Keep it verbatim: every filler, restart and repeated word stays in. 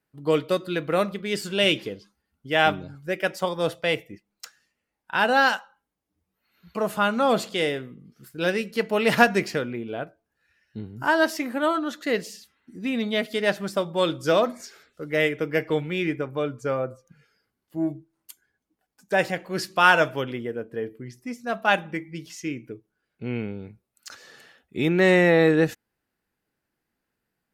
γκολτό του LeBron και πήγε στους Lakers για ναι. δέκατος όγδοος παίκτης. Άρα προφανώς και δηλαδή και πολύ άντεξε ο Lillard, mm-hmm. αλλά συγχρόνως ξέρεις δίνει μια ευκαιρία ας πούμε στον Paul George, τον, κα, τον κακομοίρη τον Paul George που τα έχει ακούσει πάρα πολύ για τα trade που έχει να πάρει την εκδίκησή του. Mm. Είναι